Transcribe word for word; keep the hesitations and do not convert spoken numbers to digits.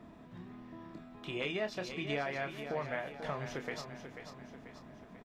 The A S S P D I F format comes with a